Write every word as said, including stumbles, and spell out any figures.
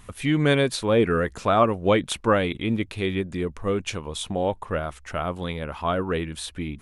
A few minutes later, a cloud of white spray indicated the approach of a small craft traveling at a high rate of speed.